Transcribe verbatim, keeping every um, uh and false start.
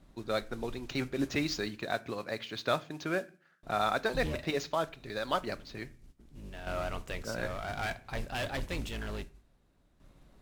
like the modding capabilities, so you can add a lot of extra stuff into it. Uh, I don't know yeah. if the P S five can do that. It might be able to. No, I don't think no. so. I, I, I, I think generally